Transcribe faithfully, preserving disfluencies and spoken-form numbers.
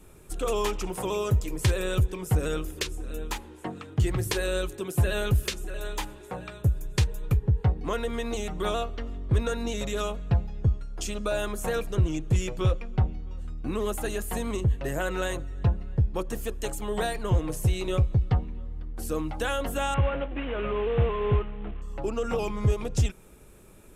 Scroll through my phone, keep myself to myself. Keep myself to myself. Money me need, bro, me no need you. Chill by myself, no need people. No say you see me, the handline. But if you text me right now, I'm seeing you. Sometimes I wanna be alone. Who no love me, make me chill.